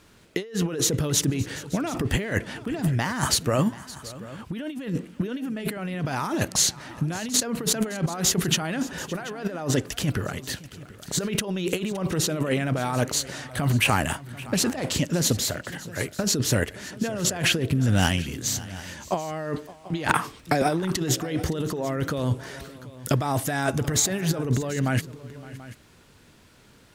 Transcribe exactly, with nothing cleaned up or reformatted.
is what it's supposed to be. We're not prepared. We don't have masks, bro. We don't even we don't even make our own antibiotics. ninety-seven percent of our antibiotics come from China. When I read that, I was like, that can't be right. Somebody told me eighty-one percent of our antibiotics come from China. I said, that can't, that's absurd, right? That's absurd. No, no, it's actually like in the nineties. Or, yeah, I, I linked to this great political article about that. The percentages that would blow your mind.